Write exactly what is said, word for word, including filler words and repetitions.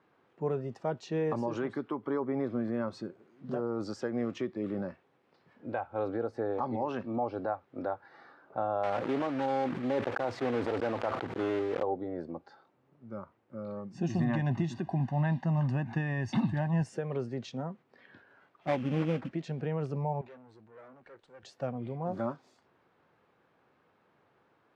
Поради това, че... А може ли като при албинизма, извинявам се, да, да засегне очите или не? Да, разбира се. А, може? Може, да. да. А, има, но не е така силно изразено, както при албинизмът. Да. Всъщност генетичната компонента на двете състояния е съвсем различна. Албинизъм е типичен пример за моногенно заболяване, както вече стана дума. Да.